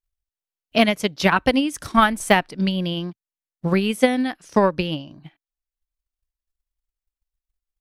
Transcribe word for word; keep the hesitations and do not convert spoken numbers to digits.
And it's a Japanese concept meaning reason for being.